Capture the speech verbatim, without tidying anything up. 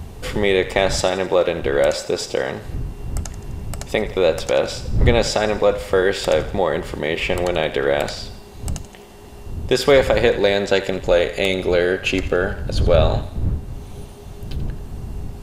for me to cast Sign of Blood and Duress this turn. I think that that's best. I'm gonna Sign of Blood first, so I have more information when I Duress. This way, if I hit lands, I can play Angler cheaper as well.